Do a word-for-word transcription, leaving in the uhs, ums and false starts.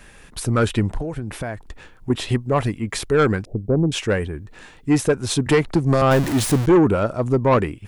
The most important fact which hypnotic experiments have demonstrated is that the subjective mind is the builder of the body.